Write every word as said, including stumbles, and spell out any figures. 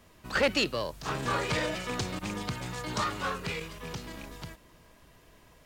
Objetivo.